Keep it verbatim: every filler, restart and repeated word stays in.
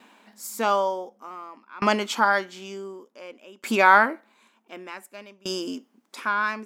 So um, I'm going to charge you an A P R, and that's going to be times